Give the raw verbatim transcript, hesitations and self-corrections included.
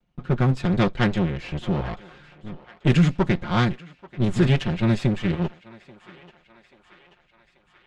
课纲强调探究与实作啊，也就是不给答案，你自己产生了兴趣以后，